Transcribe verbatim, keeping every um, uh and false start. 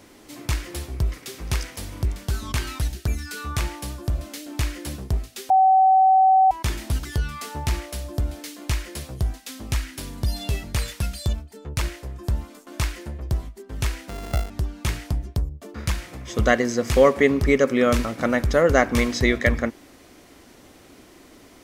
So that is the four pin P W M connector. That means you can connect